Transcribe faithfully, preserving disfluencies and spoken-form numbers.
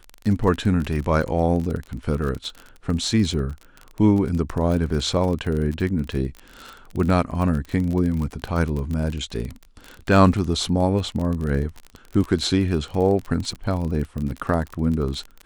importunity by all their confederates, from Caesar, who, in the pride of his solitary dignity, would not honor King William with the title of majesty, down to the smallest margrave, who could see his whole principality from the cracked windows